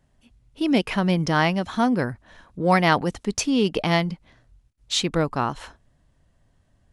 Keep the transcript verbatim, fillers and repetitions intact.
He may come in dying of hunger, worn out with fatigue, and—" She broke off.